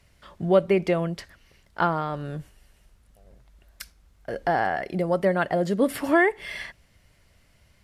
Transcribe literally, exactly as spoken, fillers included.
what they don't, um, uh, you know, what they're not eligible for.